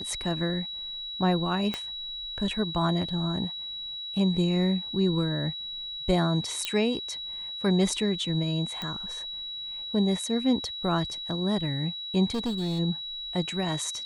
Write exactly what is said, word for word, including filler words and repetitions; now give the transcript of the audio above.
its cover, my wife put her bonnet on, and there we were, bound straight for Mister Germain's house, when the servant brought a letter into the room addressed